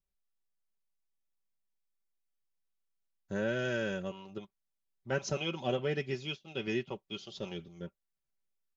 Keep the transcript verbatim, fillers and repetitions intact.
He, anladım. Ben sanıyorum arabayla geziyorsun da veri topluyorsun sanıyordum ben.